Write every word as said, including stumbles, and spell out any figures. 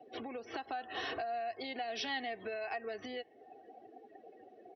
السفر إلى جانب الوزير